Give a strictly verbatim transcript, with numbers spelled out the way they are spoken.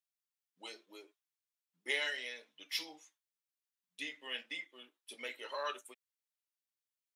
with with burying the truth deeper and deeper to make it harder for